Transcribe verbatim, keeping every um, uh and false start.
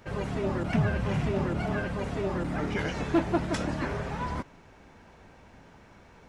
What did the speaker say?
Political theater, political theater, political theater. Okay.